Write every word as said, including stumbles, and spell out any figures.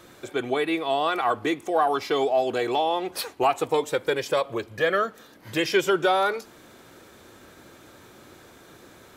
has been waiting on our big four-hour show all day long. Lots of folks have finished up with dinner. Dishes are done.